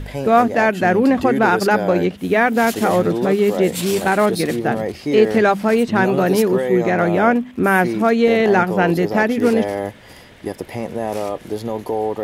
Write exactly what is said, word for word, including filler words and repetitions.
گاه در درون خود و اغلب با یکدیگر در تعارض‌های جدی قرار گرفتند. ائتلاف‌های چندگانه اصولگرایان مرزهای لغزنده تری رو نشون